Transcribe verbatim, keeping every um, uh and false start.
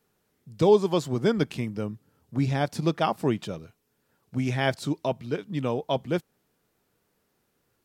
those of us within the kingdom, we have to look out for each other. We have to uplift, you know, uplift.